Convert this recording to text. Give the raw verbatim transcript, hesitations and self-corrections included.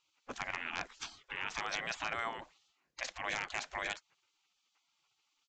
a tak dále. A já samozřejmě sleduju ty spolužáky a spolužáky